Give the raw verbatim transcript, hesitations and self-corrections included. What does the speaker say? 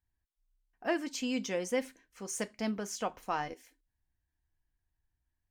Over to you, Joseph, for September Stop five.